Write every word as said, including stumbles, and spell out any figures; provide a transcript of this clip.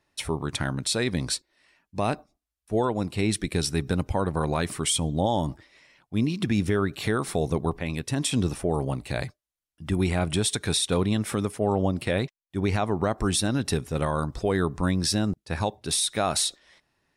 for retirement savings. But four oh one k's, because they've been a part of our life for so long, we need to be very careful that we're paying attention to the four oh one k. Do we have just a custodian for the four oh one k? Do we have a representative that our employer brings in to help discuss